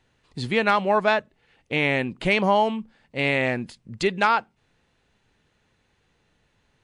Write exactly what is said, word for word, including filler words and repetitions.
He's a Vietnam War vet and came home and did not